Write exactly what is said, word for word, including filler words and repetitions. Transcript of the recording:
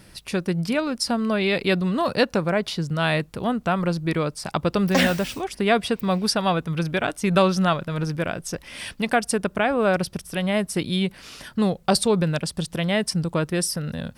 что-то делают со мной. Я, я думаю, ну, это врач знает, он там разберется. А потом до меня дошло, что я вообще-то могу сама в этом разбираться и должна в этом разбираться. Мне кажется, это правило распространяется и, ну, особенно распространяется на такую ответственную